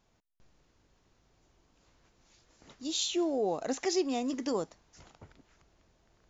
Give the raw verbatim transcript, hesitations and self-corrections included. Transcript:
еще расскажи мне анекдот